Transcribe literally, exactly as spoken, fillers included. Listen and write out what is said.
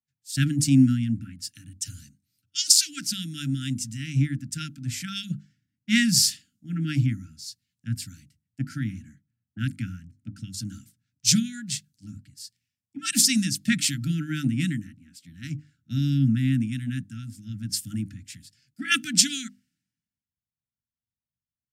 seventeen million bytes at a time. Also, what's on my mind today here at the top of the show is one of my heroes. That's right, the creator. Not God, but close enough. George Lucas. You might have seen this picture going around the internet yesterday. Oh, man, the internet does love its funny pictures. Grandpa George.